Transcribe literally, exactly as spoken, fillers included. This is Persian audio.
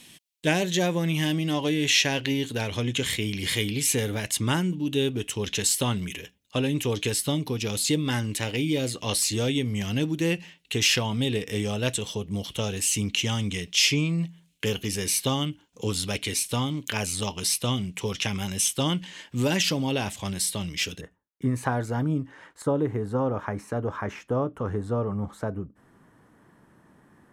در جوانی همین آقای شقیق در حالی که خیلی خیلی ثروتمند بوده به ترکستان میره. حالا این ترکستان کجاست؟ یه منطقه‌ای از آسیای میانه بوده که شامل ایالت خودمختار سینکیانگ چین، قرقیزستان، ازبکستان، قزاقستان، ترکمنستان و شمال افغانستان می شده. این سرزمین سال هزار و هشتصد و هشتاد تا هزار و نهصد